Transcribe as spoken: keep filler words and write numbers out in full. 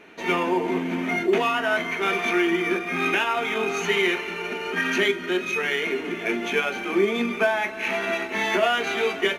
What a country, now you'll see it. Take the train and just lean back, 'cause you'll get